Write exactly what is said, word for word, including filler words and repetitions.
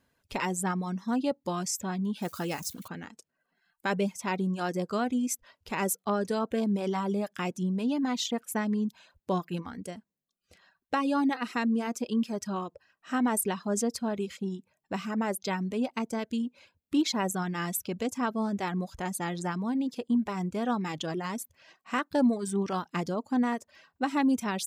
که از زمانهای باستانی حکایت می‌کند و بهترین یادگاری است که از آداب ملل قدیمه مشرق زمین باقی مانده. بیان اهمیت این کتاب هم از لحاظ تاریخی و هم از جنبه ادبی بیش از آن است که بتوان در مختصر زمانی که این بنده را مجال است حق موضوع را ادا کند و همین ترس